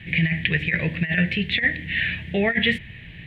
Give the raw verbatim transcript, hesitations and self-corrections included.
Connect with your Oak Meadow teacher, or just